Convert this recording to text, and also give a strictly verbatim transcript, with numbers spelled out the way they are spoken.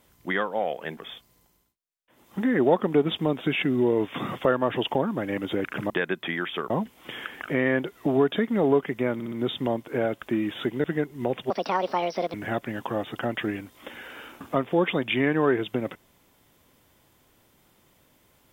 We are all in. Okay, welcome to this month's issue of Fire Marshal's Corner. My name is Ed Kamau. Indebted to your service. And we're taking a look again this month at the significant multiple fatality fires that have been happening across the country. And unfortunately, January has been a